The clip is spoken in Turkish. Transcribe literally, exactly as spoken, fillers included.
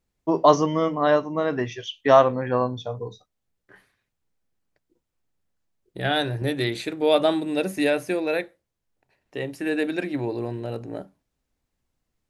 Bu azınlığın hayatında ne değişir? Yarın Öcalan dışarıda olsa. Yani ne değişir? Bu adam bunları siyasi olarak temsil edebilir gibi olur onlar adına.